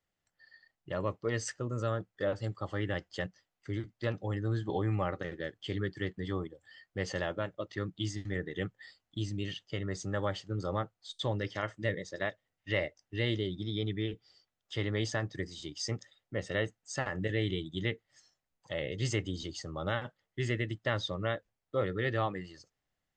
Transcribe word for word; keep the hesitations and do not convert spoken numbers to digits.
Ya bak böyle sıkıldığın zaman biraz hem kafayı da açacaksın. Çocukken oynadığımız bir oyun vardı evde. Kelime türetmeci oyunu. Mesela ben atıyorum İzmir derim. İzmir kelimesinde başladığım zaman sondaki harf ne mesela? R. R ile ilgili yeni bir kelimeyi sen türeteceksin. Mesela sen de R ile ilgili e, Rize diyeceksin bana. Rize dedikten sonra böyle böyle devam edeceğiz.